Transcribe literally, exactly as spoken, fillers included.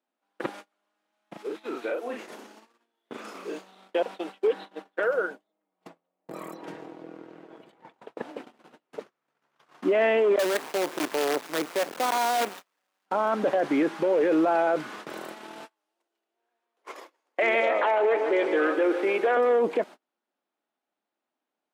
This is deadly. It's got some twists and turns. Yay, a Rick Full people. Make that five. I'm the happiest boy alive. And I Rick Bender, do-si-do.